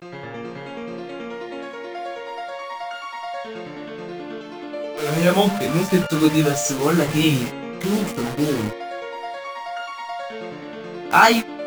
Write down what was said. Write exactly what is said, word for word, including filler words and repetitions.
هي ممكن ممكن تبقى دي، بس بقول لك ايه، شوف الجول. ايوه